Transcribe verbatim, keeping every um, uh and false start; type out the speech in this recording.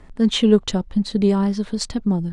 Then she looked up into the eyes of her stepmother.